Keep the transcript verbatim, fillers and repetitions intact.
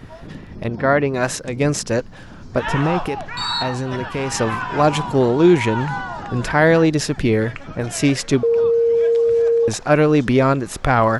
and guarding us against it, but to make it, as in the case of logical illusion, entirely disappear and cease to is utterly beyond its power